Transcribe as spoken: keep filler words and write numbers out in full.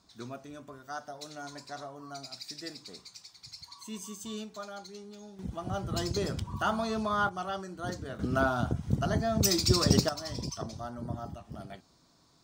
dumating yung pagkakataon na nagkaroon ng aksidente, sisisihin pa natin yung mga driver. Tama yung mga maraming driver na talagang medyo eka nga eh, kamukha ng mga truck na nag